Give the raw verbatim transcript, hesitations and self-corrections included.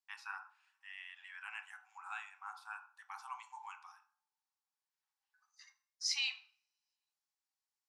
esa, eh, libera energía acumulada y demás. O sea, ¿te pasa lo mismo con el pádel? Sí.